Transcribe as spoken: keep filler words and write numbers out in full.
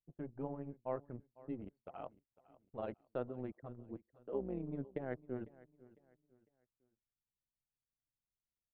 if you're going Arkham City style, like suddenly coming with so many new characters